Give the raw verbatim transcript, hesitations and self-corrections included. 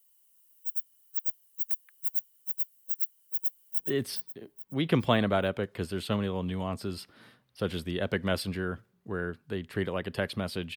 It's we complain about Epic because there's so many little nuances, such as the Epic Messenger, where they treat it like a text message,